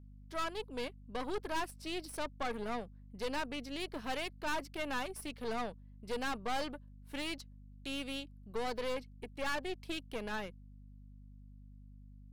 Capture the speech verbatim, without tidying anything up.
इलेक्ट्रॉनिकमे बहुत रास चीजसब पढ़लहुँ जेना बिजलीक हरेक काज केनाइ सिखलहुँ जेना बल्ब, फ्रिज, टीवी, गोदरेज इत्यादि ठीक केनाइ।